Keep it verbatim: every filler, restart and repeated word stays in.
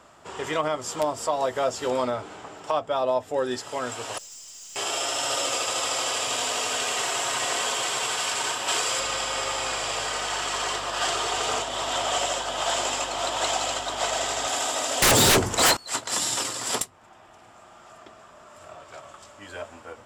If you don't have a small saw like us, you'll want to pop out all four of these corners with a use that one better.